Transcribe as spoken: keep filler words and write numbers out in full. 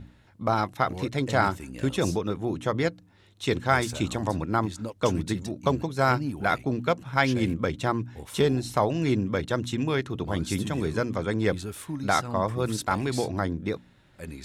Bà Phạm Thị Thanh Trà, Thứ trưởng Bộ Nội vụ cho biết, triển khai chỉ trong vòng một năm, Cổng Dịch vụ Công Quốc gia đã cung cấp hai nghìn bảy trăm trên sáu nghìn bảy trăm chín mươi thủ tục hành chính cho người dân và doanh nghiệp, đã có hơn tám mươi bộ ngành địa